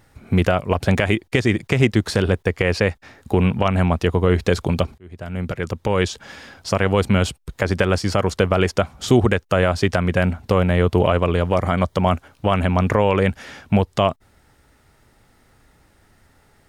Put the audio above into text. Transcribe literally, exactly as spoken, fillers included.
mitä lapsen kehitykselle tekee se, kun vanhemmat ja koko yhteiskunta pyyhitään ympäriltä pois. Sarja voisi myös käsitellä sisarusten välistä suhdetta ja sitä, miten toinen joutuu aivan liian varhain ottamaan vanhemman rooliin, mutta